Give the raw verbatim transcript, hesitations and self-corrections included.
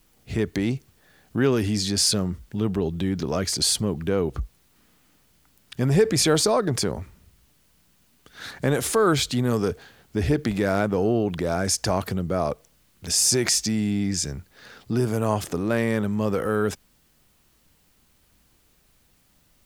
hippie. Really, he's just some liberal dude that likes to smoke dope. And the hippie starts talking to him. And at first, you know, the, the hippie guy, the old guy's talking about the sixties and living off the land and Mother Earth.